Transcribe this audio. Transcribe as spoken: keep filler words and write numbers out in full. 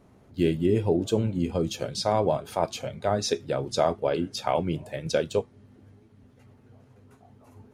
爺爺好鍾意去長沙灣發祥街食油炸鬼炒麵艇仔粥